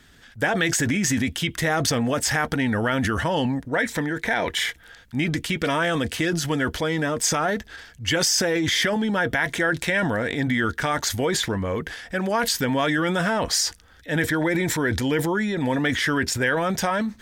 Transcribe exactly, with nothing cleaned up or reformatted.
That makes it easy to keep tabs on what's happening around your home right from your couch. Need to keep an eye on the kids when they're playing outside? Just say, "Show me my backyard camera" into your Cox voice remote and watch them while you're in the house. And if you're waiting for a delivery and want to make sure it's there on time,